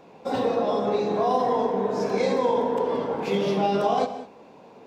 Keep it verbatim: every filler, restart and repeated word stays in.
آمریکا و روسیه و کشورهای